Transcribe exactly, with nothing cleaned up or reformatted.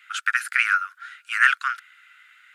Pérez Criado, y en él con...